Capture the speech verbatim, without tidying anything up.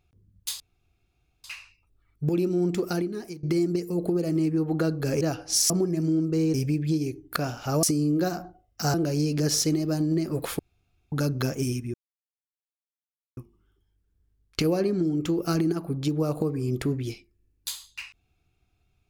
Buli muntu alina eddembe okubeera n'ebyobugagga era samu ne mu mbeera ebibye yekka awa singa anga yeegasse ne banne okufuna obugagga ebyo. Tewali muntu alina kuggyibwako bintu bye.